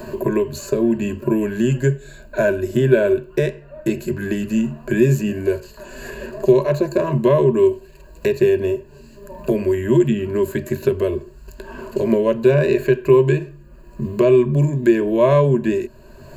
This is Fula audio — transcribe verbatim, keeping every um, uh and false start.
club Saudi Pro League Al Hilal e équipe leydi Brésil. Ko attaquant bawɗo etene omo yoɗi no fitirta bal, omo wadda e fettoɓe bal ɓurɓe wawde